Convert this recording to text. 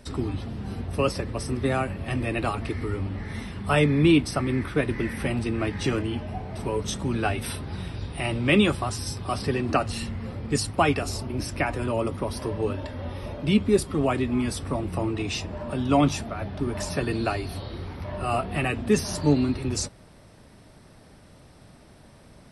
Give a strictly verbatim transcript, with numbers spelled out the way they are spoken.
School, first at Vasant Vihar and then at R K Puram. I made some incredible friends in my journey throughout school life, and many of us are still in touch despite us being scattered all across the world. D P S provided me a strong foundation, a launchpad to excel in life, uh, and at this moment in this